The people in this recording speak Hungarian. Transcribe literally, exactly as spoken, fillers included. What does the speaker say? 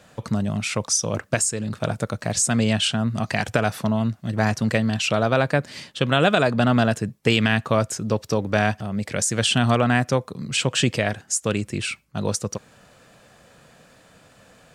Nagyon sokszor beszélünk veletek, akár személyesen, akár telefonon, vagy váltunk egymással leveleket, és ebben a levelekben amellett, hogy témákat dobtok be, amikről szívesen hallanátok, sok siker sztorit is megosztotok.